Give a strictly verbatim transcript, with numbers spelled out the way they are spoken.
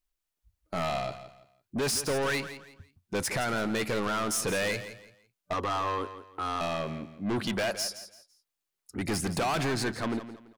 uh, this story that's kind of making the rounds today about um, Mookie Betts, because the Dodgers are coming